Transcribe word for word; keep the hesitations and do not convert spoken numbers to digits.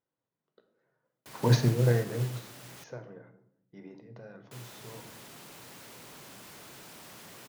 Fue señora de Neus y Sarriá y bisnieta de Alfonso